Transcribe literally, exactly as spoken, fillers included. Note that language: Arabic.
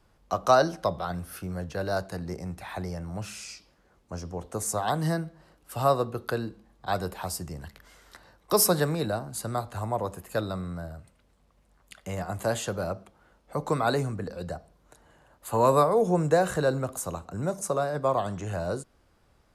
أقل طبعا في مجالات اللي أنت حاليا مش مجبور تفصح عنهن، فهذا بقل عدد حاسدينك. قصة جميلة سمعتها مرة تتكلم عن ثلاث شباب حكم عليهم بالإعدام، فوضعوهم داخل المقصلة. المقصلة عبارة عن جهاز